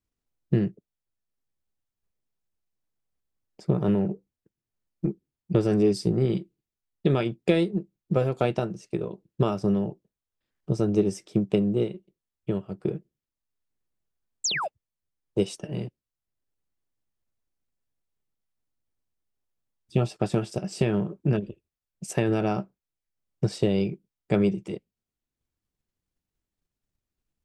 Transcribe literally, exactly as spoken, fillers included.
うん。そう、あの、ロサンゼルスに、で、まあ一回場所変えたんですけど、まあその、ロサンゼルス近辺でよんはくでしたね。しました、勝ちました。試合を、なんか、さよならの試合が見れて、